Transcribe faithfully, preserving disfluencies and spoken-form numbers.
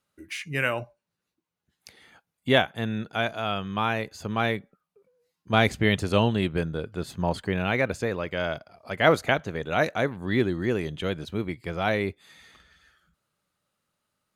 you know? Yeah. And I, uh, my, so my, my experience has only been the, the small screen. And I got to say, like, uh, like I was captivated. I, I really, really enjoyed this movie because I,